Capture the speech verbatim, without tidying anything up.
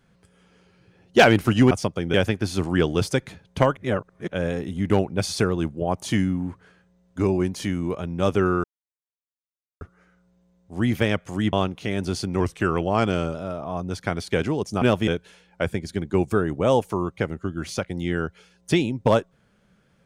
Yeah, I mean, for you, it's something that I think this is a realistic target. Yeah, uh, you don't necessarily want to go into another revamp, rebond Kansas and North Carolina uh, on this kind of schedule. It's not an L V that I think is going to go very well for Kevin Kruger's second year team, but